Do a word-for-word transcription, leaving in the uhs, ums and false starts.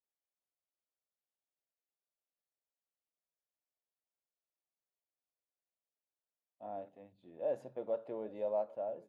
Ah, entendi. É, você pegou a teoria lá atrás,